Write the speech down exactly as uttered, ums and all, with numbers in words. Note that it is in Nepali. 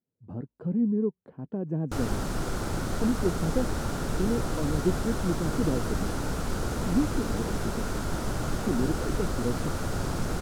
भर्खरै मेरो खाता जाँच गरे अनि त्यसबाट कुनै अनधिकृत निकासी भएको थियो। यो के भयो? मेरो पैसा सुरक्षित